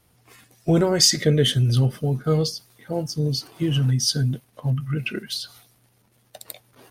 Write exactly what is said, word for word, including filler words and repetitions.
When icy conditions are forecast, councils usually send out gritters.